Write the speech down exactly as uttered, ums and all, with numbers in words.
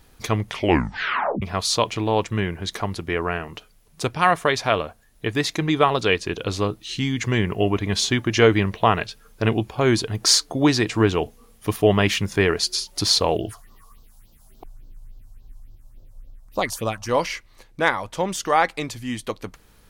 come close, how such a large moon has come to be around. To paraphrase Heller, if this can be validated as a huge moon orbiting a super-Jovian planet, then it will pose an exquisite riddle for formation theorists to solve. Thanks for that, Josh. Now, Tom Scragg interviews Doctor